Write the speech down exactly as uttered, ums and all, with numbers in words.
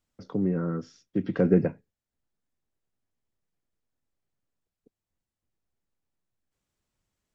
las comidas típicas de allá.